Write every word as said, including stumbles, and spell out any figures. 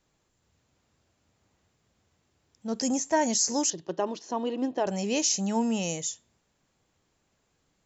но ты не станешь слушать потому что самые элементарные вещи не умеешь